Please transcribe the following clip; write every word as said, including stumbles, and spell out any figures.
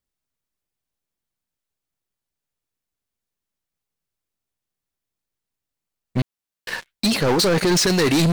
Hija, vos sabés que el senderismo